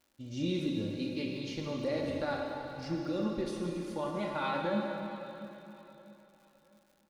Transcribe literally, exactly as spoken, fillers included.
de dívida e que a gente não deve estar julgando pessoas de forma errada